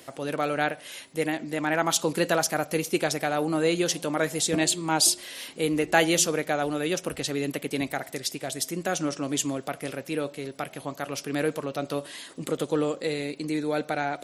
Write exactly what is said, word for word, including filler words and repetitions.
para poder valorar de, de manera más concreta las características de cada uno de ellos y tomar decisiones más en detalle sobre cada uno de ellos, porque es evidente que tienen características distintas. No es lo mismo el Parque del Retiro que el Parque Juan Carlos primero y, por lo tanto, un protocolo eh, individual para